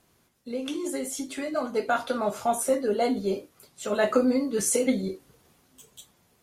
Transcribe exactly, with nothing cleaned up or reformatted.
L'église est située dans le département français de l'Allier, sur la commune de Cérilly.